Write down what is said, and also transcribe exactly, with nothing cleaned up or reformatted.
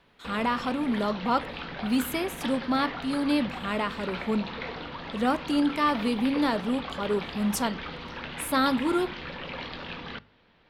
भाँडाहरू लगभग विशेष रूपमा पिउने भाँडाहरू हुन् र तिनका विभिन्न रूपहरू हुन्छन्, साँघुरो